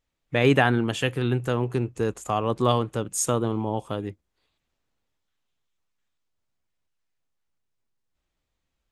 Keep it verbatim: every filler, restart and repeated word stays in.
بعيد عن المشاكل اللي انت ممكن ت- تتعرض لها وانت بتستخدم المواقع دي.